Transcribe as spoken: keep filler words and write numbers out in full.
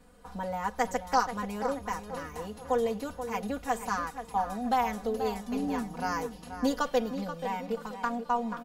มาแล้วแต่จะกลับมาในรูปแบบไหนกลยุทธ์แผนยุทธศาสตร์ของแบรนด์ตัวเองเป็นอย่างไรนี่ก็เป็นอีกหนึ่งแบรนด์ที่เขาตั้งเป้าหมาย